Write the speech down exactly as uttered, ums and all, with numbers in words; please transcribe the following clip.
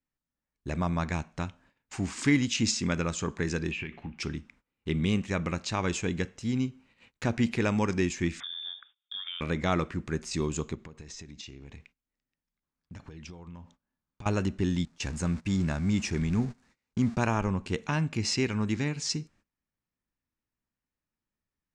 La mamma gatta fu felicissima della sorpresa dei suoi cuccioli e mentre abbracciava i suoi gattini capì che l'amore dei suoi figli era il regalo più prezioso che potesse ricevere. Da quel giorno Palla di Pelliccia, Zampina, Micio e Minù impararono che anche se erano diversi